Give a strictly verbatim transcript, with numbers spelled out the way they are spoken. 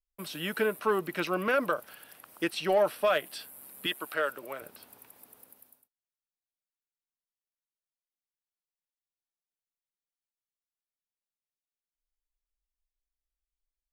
so you can improve, because remember, it's your fight. Be prepared to win it.